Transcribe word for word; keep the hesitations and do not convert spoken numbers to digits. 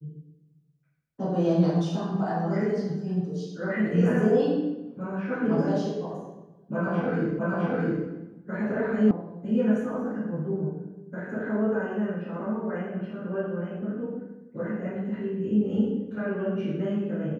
طب يعني انا مش فاهمه بقى، انا لغايه دلوقتي ما فهمتش راحت ايه بقى؟ ازاي ما انا هشرح لك ما بقى. طلعش الفاس. ما انا اه هشرح لك ما انا هشرح لك راحت رايحه هي اه هي نفسها اصلا كانت مصدومه. راحت رايحه واخده عينه من شعرها وعينه من شعر الولد وهو نايم برضه، وراحت عملت تحليل دي ان ايه، طلع الولد مش ابنها هي كمان.